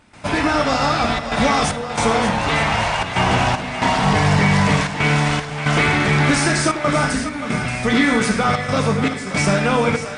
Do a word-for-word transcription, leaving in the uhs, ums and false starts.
This next song I'd like to do for you is about your love of music. I know it.